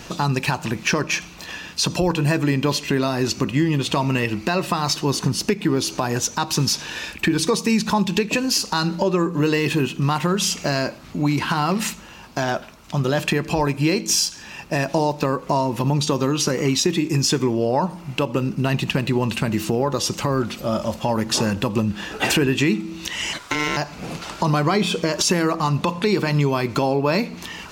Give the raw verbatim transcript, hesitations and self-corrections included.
and the Catholic Church. Support in heavily industrialised but unionist-dominated Belfast was conspicuous by its absence. To discuss these contradictions and other related matters, uh, we have, uh, on the left here, Pádraig Yates, Uh, author of, amongst others, uh, A City in Civil War, Dublin nineteen twenty-one to twenty-four. That's the third uh, of Pádraig's uh, Dublin trilogy. Uh, on my right, uh, Sarah Ann Buckley of N U I Galway.